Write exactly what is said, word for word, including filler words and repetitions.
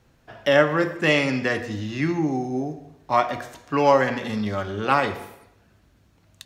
everything that you are exploring in your life,